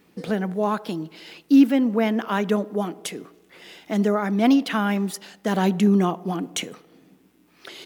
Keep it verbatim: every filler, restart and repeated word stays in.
discipline of walking, even when I don't want to. And there are many times that I do not want to.